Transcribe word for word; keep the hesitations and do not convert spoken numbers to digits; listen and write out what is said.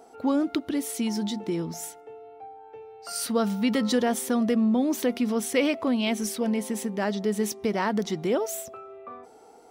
quanto preciso de Deus. Sua vida de oração demonstra que você reconhece sua necessidade desesperada de Deus?